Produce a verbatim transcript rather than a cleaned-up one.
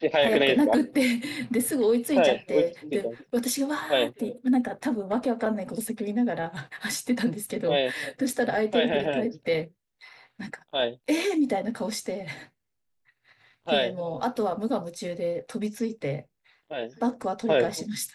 早くないですか？早くなくって、ですぐ追いついちゃっはい、追いて、ついで、た。私がわはい、ーって、なんか多分わけわかんないこと叫びながら走ってたんですけど、はい、そしたら相手はい、はい、が振りはい、返って、なんか、はい、えーみたいな顔して、で、はい、もう、あとは無我夢中で飛びついて、はい、バッグは取りはい。返しました。